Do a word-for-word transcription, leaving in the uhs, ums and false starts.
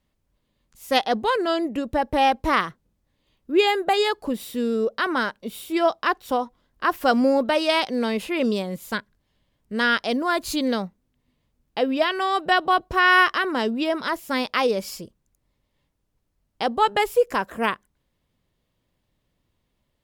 Sɛ ɛbɔ nnɔndu pɛpɛɛpɛ a, wiem bɛyɛ kusuu ama nsuo atɔ afa mu bɛyɛ nnɔnhwere mmiɛnsa. Na ɛno akyi no, awia no bɛbɔ paa ama wiem asan ayɛ hye. Ɛbɔ bɛsi kakra.